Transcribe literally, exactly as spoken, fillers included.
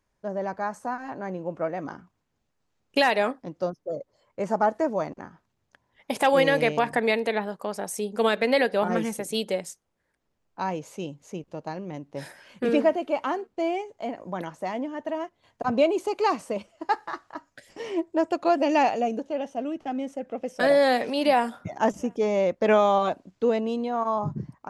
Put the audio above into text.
los de la casa no hay ningún problema. Claro. Entonces, esa parte es buena. Está bueno que puedas Eh, cambiar entre las dos cosas, sí. Como depende de lo que vos más ay, sí. necesites. Ay, sí, sí, totalmente. Y Mm. fíjate que antes, eh, bueno, hace años atrás, también hice clases. Nos tocó de la, la industria de la salud y también ser profesora. Ah, mira. Así que, pero tuve niños